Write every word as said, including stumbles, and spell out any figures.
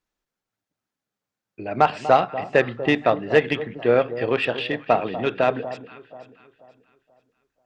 La Marsa est habitée par des agriculteurs et recherchée par les notables.